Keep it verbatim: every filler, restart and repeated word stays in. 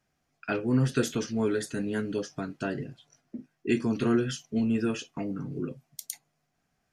Algunos de estos muebles tenían dos pantallas y controles unidos a un ángulo.